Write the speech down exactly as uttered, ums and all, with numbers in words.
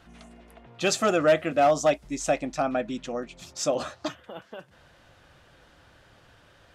Just for the record, that was like the second time I beat George, so...